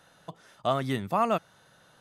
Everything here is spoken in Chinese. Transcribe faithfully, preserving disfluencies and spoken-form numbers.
呃，引发了